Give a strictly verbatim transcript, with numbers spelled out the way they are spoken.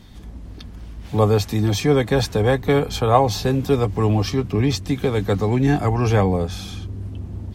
La destinació d'aquesta beca serà el Centre de Promoció Turística de Catalunya a Brussel·les.